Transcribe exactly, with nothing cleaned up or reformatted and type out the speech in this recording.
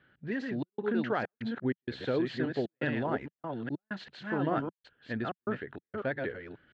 This little contrivance, which is so simple and light, lasts for months and is perfectly effective.